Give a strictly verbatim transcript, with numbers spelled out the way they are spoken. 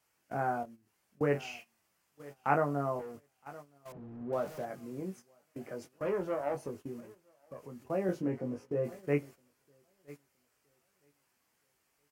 um, which I don't know. I don't know what that means because players are also human. But when players make a mistake, they